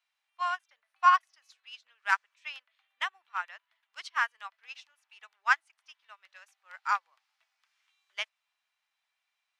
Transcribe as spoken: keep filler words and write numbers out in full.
first and fastest regional rapid train, Namo Bharat, which has an operational speed of one hundred sixty kilometers per hour.